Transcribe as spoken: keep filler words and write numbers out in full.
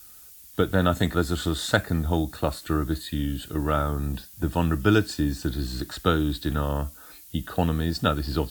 But then I think there's a sort of second whole cluster of issues around the vulnerabilities that is exposed in our economies. Now, this is